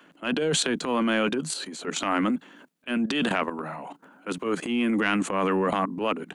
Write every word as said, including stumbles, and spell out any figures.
I dare say Tolomeo did see Sir Simon, and did have a row, as both he and grandfather were hot-blooded.